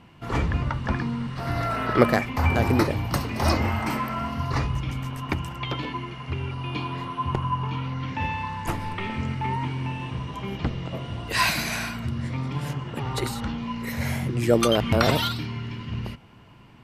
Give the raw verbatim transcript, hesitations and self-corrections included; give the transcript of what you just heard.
Okay, I can do that. Just jump on that.